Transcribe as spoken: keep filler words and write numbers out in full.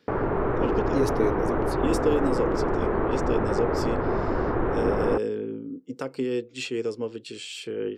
Tylko tak. Jest to jedna z opcji. Jest to jedna z opcji, tak. Jest to jedna z opcji. I takie dzisiaj rozmowy gdzieś